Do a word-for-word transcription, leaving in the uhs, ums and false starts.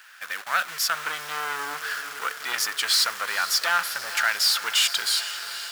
Are they wanting somebody new? What, is it just somebody on staff and they're trying to switch to